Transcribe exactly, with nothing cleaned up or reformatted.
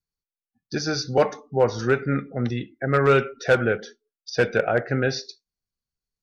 "This is what was written on the emerald tablet," said the alchemist.